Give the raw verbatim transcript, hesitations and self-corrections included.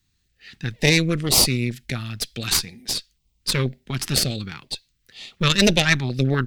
that they would receive God's blessings. So what's this all about? Well, in the Bible, the word